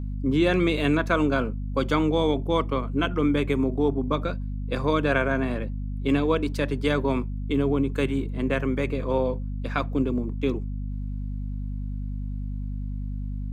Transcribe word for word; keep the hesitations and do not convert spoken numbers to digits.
Njiyanmi e natal ngal ko jangowo goto naɗɗo mbege mo Goobu Baka e hoodere Ranere ina waɗi cati jeegom ina woni kadi e nder mbege o e hakkunde mum teru.